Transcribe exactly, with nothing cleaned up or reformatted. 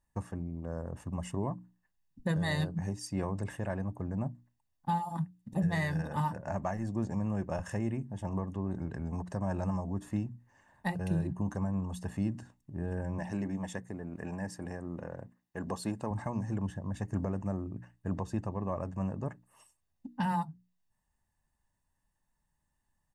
في ال- في المشروع، آه، تمام. بحيث يعود الخير علينا كلنا. اه، تمام. آه، اه، هبقى عايز جزء منه يبقى خيري عشان برضو ال- المجتمع اللي أنا موجود فيه آه، اكيد. يكون كمان مستفيد. آه، نحل بيه مشاكل ال- الناس اللي هي ال- البسيطة، ونحاول نحل مشا- مشاكل بلدنا ال- البسيطة برضو على قد ما نقدر. اه،